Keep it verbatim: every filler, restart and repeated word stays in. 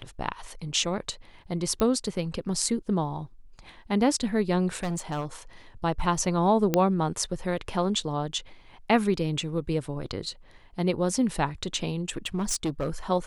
of Bath, in short, and disposed to think it must suit them all. And as to her young friend's health, by passing all the warm months with her at Kellynch Lodge, every danger would be avoided, and it was in fact a change which must do both health